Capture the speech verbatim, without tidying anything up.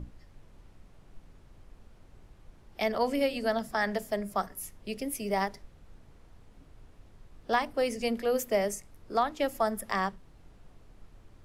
And over here you're gonna find different fonts. You can see that. Likewise, you can close this, launch your Fonts app,